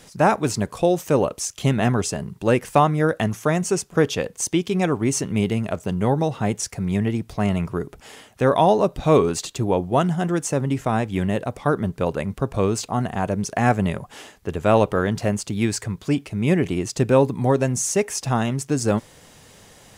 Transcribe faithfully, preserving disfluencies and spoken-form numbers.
That was Nicole Phillips, Kim Emerson, Blake Thomyer, and Francis Pritchett speaking at a recent meeting of the Normal Heights Community Planning Group. They're all opposed to a one hundred seventy-five unit apartment building proposed on Adams Avenue. The developer intends to use complete communities to build more than six times the zone.